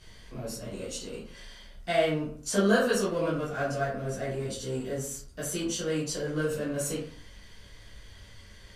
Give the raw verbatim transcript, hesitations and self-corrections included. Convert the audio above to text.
undiagnosed A D H D. And to live as a woman with undiagnosed A D H D is essentially to live in a se-